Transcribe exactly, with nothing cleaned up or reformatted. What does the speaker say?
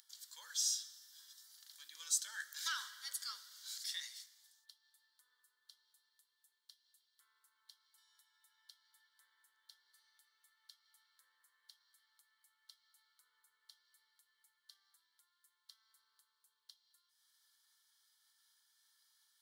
Of course. When do you want to start? Now, let's go. Okay.